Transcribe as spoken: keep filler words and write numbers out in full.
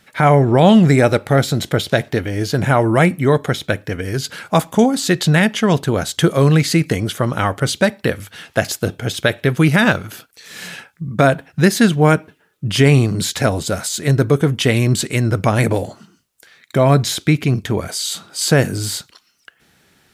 How wrong the other person's perspective is and how right your perspective is, of course, it's natural to us to only see things from our perspective. That's the perspective we have. But this is what James tells us in the book of James in the Bible. God speaking to us says,